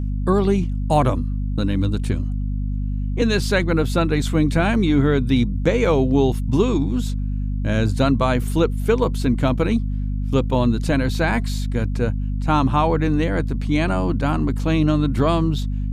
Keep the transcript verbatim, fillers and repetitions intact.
Early Autumn, the name of the tune. In this segment of Sunday Swing Time, you heard the Beowulf Blues, as done by Flip Phillips and Company. Flip on the tenor sax, got uh, Tom Howard in there at the piano, Don McLean on the drums,